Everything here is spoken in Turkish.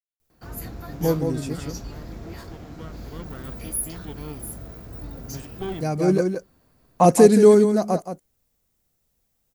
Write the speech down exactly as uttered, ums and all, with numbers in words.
Mobil için. Ya böyle öyle Atari'li oyunla at, at